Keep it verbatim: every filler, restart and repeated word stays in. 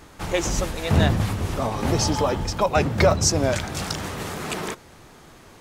In case there's something in there. Oh, this is like, it's got like guts in it.